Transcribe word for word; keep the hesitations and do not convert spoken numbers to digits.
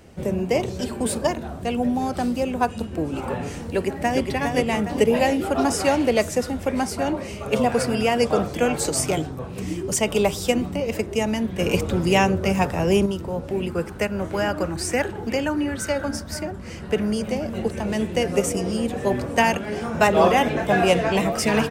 Entender y juzgar de algún modo también los actos públicos. Lo que está detrás de la entrega de información, del acceso a información, es la posibilidad de control social. O sea, que la gente, efectivamente, estudiantes, académicos, público externo, pueda conocer de la Universidad de Concepción, permite justamente decidir, optar, valorar también las acciones